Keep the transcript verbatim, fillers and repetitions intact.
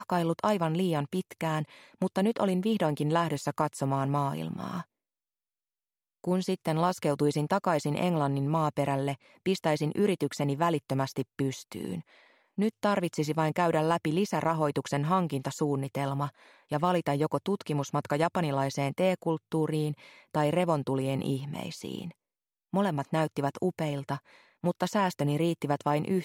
tahkaillut aivan liian pitkään, mutta nyt olin vihdoinkin lähdössä katsomaan maailmaa. Kun sitten laskeutuisin takaisin Englannin maaperälle, pistäisin yritykseni välittömästi pystyyn. Nyt tarvitsisi vain käydä läpi lisärahoituksen hankintasuunnitelma ja valita joko tutkimusmatka japanilaiseen teekulttuuriin tai revontulien ihmeisiin. Molemmat näyttivät upeilta, mutta säästöni riittivät vain yhteen